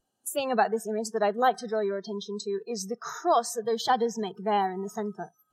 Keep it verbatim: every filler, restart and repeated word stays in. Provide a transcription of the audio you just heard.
thing about this image that I'd like to draw your attention to is the cross that those shadows make there in the center.